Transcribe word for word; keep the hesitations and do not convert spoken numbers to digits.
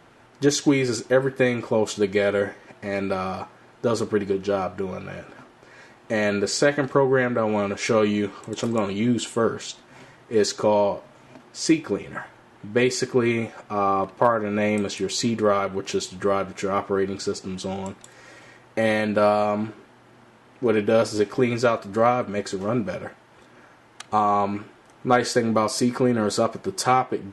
just squeezes everything close together and uh, does a pretty good job doing that. And the second program that I want to show you, which I'm going to use first, is called CCleaner. Basically, uh, part of the name is your C drive, which is the drive that your operating system's on. And um, what it does is it cleans out the drive, makes it run better. Um, nice thing about CCleaner is up at the top, it